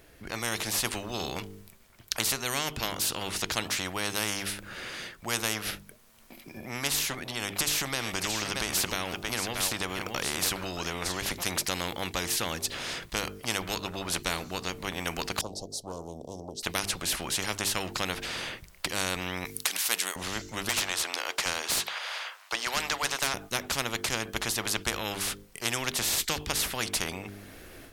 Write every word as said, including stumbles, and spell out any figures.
American Civil War is that there are parts of the country where they've where they've misrem- you know disremembered all of the bits about you know obviously there were it's a war, there were horrific things done on, on both sides, but you know what the war was about, what the you know what the contexts were in, in which the battle was fought. So you have this whole kind of um, Confederate re- revisionism that occurs. But you wonder whether that, that kind of occurred because there was a bit of, in order to stop us fighting,